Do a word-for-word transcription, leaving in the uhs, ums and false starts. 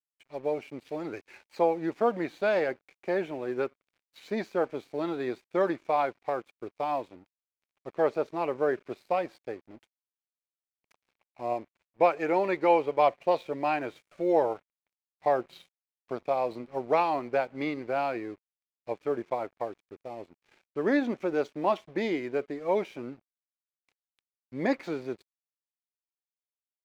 of ocean salinity. So you've heard me say occasionally that sea surface salinity is thirty-five parts per thousand. Of course, that's not a very precise statement, um, but it only goes about plus or minus four parts per thousand around that mean value of thirty-five parts per thousand. The reason for this must be that the ocean mixes its